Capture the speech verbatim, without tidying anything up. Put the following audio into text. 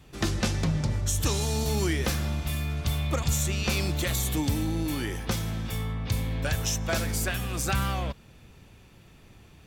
Stůj, prosím tě, stůj, ten šperk jsem vzal.